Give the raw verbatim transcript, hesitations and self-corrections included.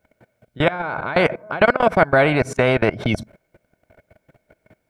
Yeah, I, I don't know if I'm ready to say that he's